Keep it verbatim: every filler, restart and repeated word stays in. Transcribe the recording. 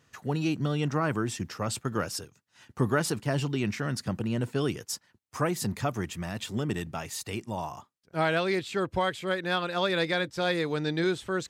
twenty-eight million drivers who trust Progressive. Progressive Casualty Insurance Company and Affiliates. Price and coverage match limited by state law. All right, Elliott Shore Parks right now. And, Elliott, I got to tell you, when the news first